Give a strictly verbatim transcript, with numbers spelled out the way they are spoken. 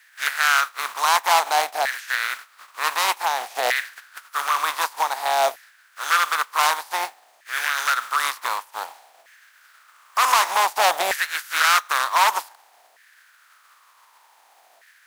You have a blackout nighttime shade and a daytime shade for when we just want to have a little bit of privacy and we want to let a breeze go through. Unlike most R Vs that you see out there, all the